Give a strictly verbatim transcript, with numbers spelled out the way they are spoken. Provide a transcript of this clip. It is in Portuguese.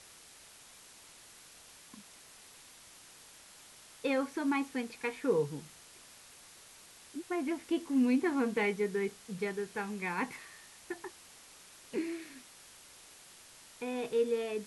Eu sou mais fã de cachorro, mas eu fiquei com muita vontade de, ado- de adotar um gato. É, ele é